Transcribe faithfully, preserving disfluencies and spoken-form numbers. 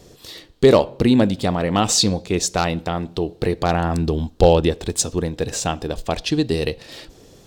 Però prima di chiamare Massimo, che sta intanto preparando un po' di attrezzatura interessante da farci vedere,